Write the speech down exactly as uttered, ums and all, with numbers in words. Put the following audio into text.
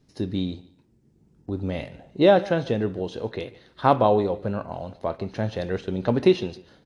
to be with men. Yeah, transgender bullshit. Okay, how about we open our own fucking transgender swimming competitions?